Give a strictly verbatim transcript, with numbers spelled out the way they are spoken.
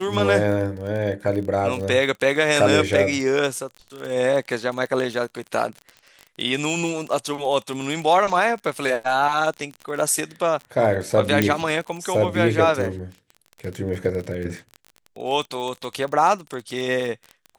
turma, não né? É, não é calibrado, não né? pega, pega Renan, calejado. Pega Ian, essa, é, que é já mais calejado, coitado. E não, não, a, turma, a turma não ia embora mais, rapaz. Eu falei, ah, tem que acordar cedo pra, Cara, sabia, pra viajar amanhã, como que eu vou viajar, velho? Que a turma fica até tarde. Ô, tô, tô quebrado, porque